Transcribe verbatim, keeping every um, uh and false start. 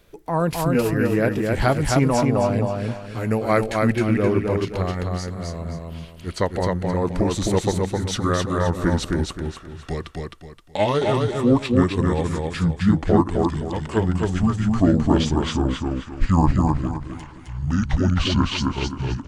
aren't familiar yet, if you haven't seen online, I know I've tweeted it out a bunch of times. Um, it's up on, you know, I posted stuff on Instagram and on Facebook. But, but, but, I am fortunate enough to be a part of the upcoming three D Pro Wrestling show here in May twenty-sixth at